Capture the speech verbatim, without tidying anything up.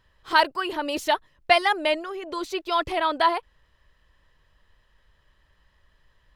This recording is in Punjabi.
ਹਰ ਕੋਈ ਹਮੇਸ਼ਾ ਪਹਿਲਾਂ ਮੈਨੂੰ ਹੀ ਦੋਸ਼ੀ ਕਿਉਂ ਠਹਿਰਾਉਂਦਾ ਹੈ?